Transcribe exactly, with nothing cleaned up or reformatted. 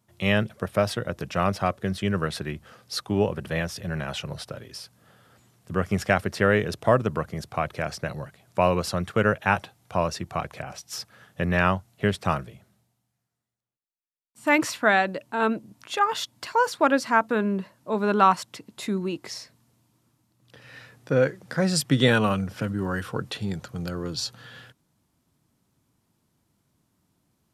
and a professor at the Johns Hopkins University School of Advanced International Studies. The Brookings Cafeteria is part of the Brookings Podcast Network. Follow us on Twitter at Policy Podcasts. And now, here's Tanvi. Thanks, Fred. Um, Josh, tell us what has happened over the last two weeks. The crisis began on February fourteenth when there was